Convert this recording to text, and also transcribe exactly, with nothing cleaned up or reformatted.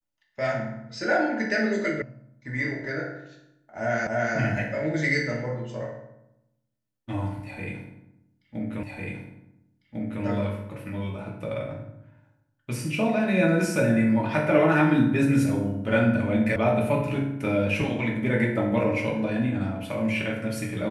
فاهمك، بس لا ممكن تعمل لوكال براند كبير وكده. آه مم. هيبقى مجزي جدا برضو بصراحه. اه دي حقيقة. ممكن والله طب افكر في الموضوع ده حتى. بس ان شاء الله يعني انا لسه يعني م- حتى لو انا هعمل بيزنس او براند او ان كان بعد فترة آه، شغل كبيرة جدا بره ان شاء الله. يعني انا بصراحة مش شايف نفسي في الاول